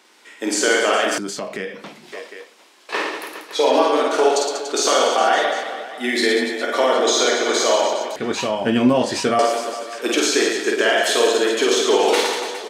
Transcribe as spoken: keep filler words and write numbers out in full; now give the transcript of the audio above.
Insert that into the socket. So I'm now going to cut the soil pipe using a cordless circular saw. Circular saw. And you'll notice that I've adjusted the depth so that it just goes